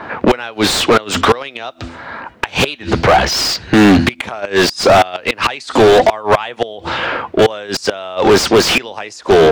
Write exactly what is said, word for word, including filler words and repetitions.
when I was when I was growing up, I hated the press hmm. because uh, in high school our rival was uh, was was Hilo High School.